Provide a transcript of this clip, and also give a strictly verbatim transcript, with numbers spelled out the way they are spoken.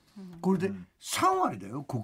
これでさんわりだよ国